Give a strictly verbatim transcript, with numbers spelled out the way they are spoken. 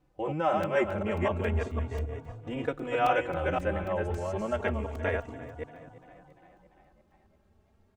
女は長い髪を枕にし、輪郭の柔らかな裏金がをその中に蓋やっていて、